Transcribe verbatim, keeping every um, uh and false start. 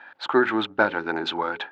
Scrooge was better than his word.